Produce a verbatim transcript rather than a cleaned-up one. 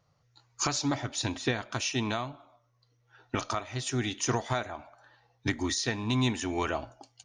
Xas ma ḥebsent tiɛeqqacin-a, lqerḥ-is ur yettruḥ ara deg wussan-nni imezwura.